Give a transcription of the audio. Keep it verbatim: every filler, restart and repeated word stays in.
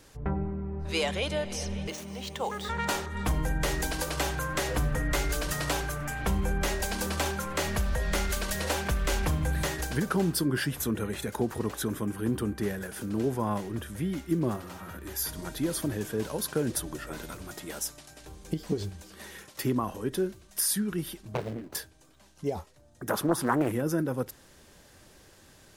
Wer redet, ist nicht tot. Willkommen zum Geschichtsunterricht der Co-Produktion von Vrindt und D L F Nova. Und wie immer ist Matthias von Hellfeld aus Köln zugeschaltet. Hallo Matthias. Ich grüße dich. Thema heute, Zürich brennt. Ja. Das muss lange her sein, da war